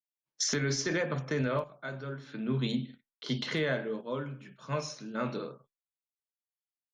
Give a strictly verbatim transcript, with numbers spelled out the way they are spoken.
C'est le célèbre ténor Adolphe Nourrit qui créa le rôle du prince Lindor.